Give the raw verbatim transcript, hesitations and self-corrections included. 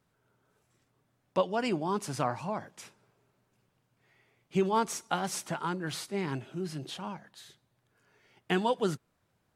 But what he wants is our heart. He wants us to understand who's in charge. And what was